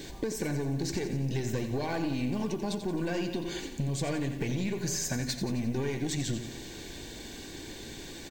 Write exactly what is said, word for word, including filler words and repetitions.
pues transeúntes que les da igual y no, yo paso por un ladito, no saben el peligro que se están exponiendo ellos y sus